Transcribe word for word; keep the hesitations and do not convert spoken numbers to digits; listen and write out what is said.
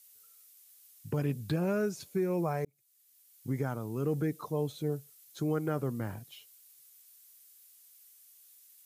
But it does feel like we got a little bit closer to another match.